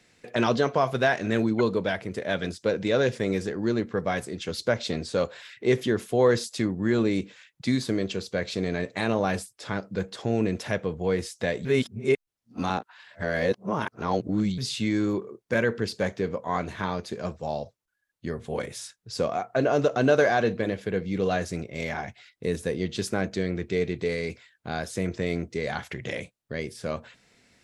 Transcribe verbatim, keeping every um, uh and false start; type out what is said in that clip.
And I'll jump off of that, and then we will go back into Evans. But the other thing is it really provides introspection. So if you're forced to really do some introspection and analyze t- the tone and type of voice that you all right, now gives you better perspective on how to evolve your voice. So uh, another another added benefit of utilizing A I is that you're just not doing the day-to-day uh, same thing day after day, right? So